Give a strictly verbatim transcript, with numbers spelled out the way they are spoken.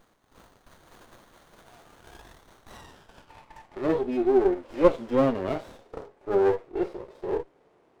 For those of you who are just joining us for this episode,